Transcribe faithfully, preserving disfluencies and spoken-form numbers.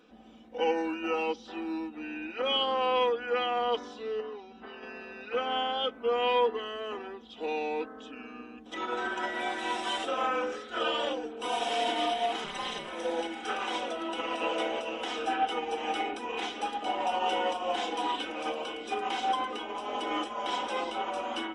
おやすみおやすみ I know that it's hard to do. Let's go on. Oh God,